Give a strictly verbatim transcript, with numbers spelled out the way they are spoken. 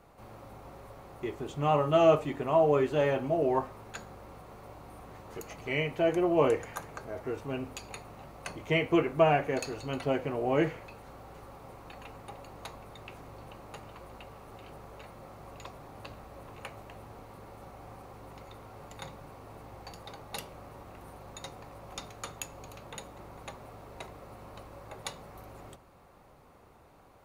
If it's not enough, you can always add more, but you can't take it away after it's been, you can't put it back after it's been taken away.